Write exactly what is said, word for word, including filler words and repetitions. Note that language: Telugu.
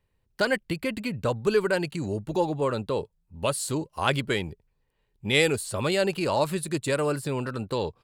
తన టికెట్కి డబ్బులివ్వడానికి ఒప్పుకోకపోవడంతో బస్సు ఆగిపోయింది. నేను సమయానికి ఆఫీసుకు చేరవలసి ఉండటంతో